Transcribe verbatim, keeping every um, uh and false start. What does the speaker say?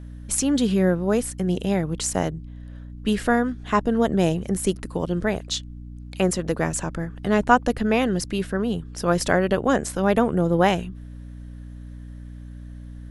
I seemed to hear a voice in the air which said, "Be firm, happen what may, and seek the golden branch," answered the grasshopper, and I thought the command must be for me, so I started at once, though I don't know the way.